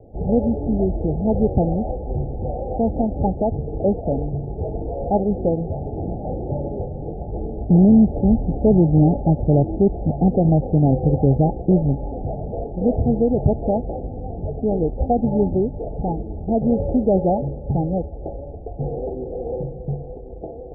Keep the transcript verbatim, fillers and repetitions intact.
rediffusé sur Radio Panique, cent cinq point quatre F M, à Bruxelles. Une émission qui fait le lien entre la flotille internationale Porteza et vous. Retrouvez le podcast sur le w w w point radio free gaza point net.